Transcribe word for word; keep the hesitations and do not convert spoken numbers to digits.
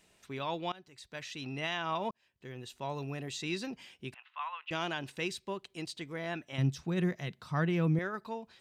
we all want, especially now during this fall and winter season. You can follow John on Facebook, Instagram, and Twitter at Cardio Miracle.